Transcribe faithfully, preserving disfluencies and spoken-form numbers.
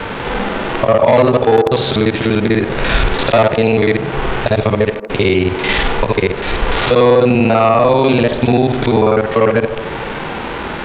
for all the posts which will be starting with alphabet A. Okay, so now let's move to our product